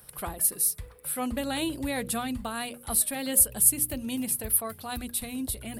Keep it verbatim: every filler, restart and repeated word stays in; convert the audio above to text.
crisis. From Belém, we are joined by Australia's Assistant Minister for Climate Change and